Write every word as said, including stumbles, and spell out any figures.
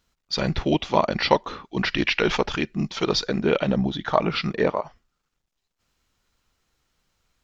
Sein Tod war ein Schock und steht stellvertretend für das Ende einer musikalischen Ära.